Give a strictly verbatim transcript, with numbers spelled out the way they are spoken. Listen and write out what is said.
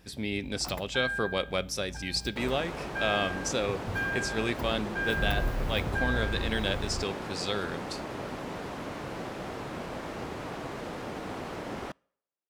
Gives me nostalgia for what websites used to be like. Um, so it's really fun that that like corner of the internet is still preserved.